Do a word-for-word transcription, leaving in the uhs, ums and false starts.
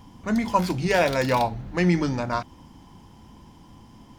ไม่มีความสุขเหี้ยอะไรระยองไม่มีมึงอะนะ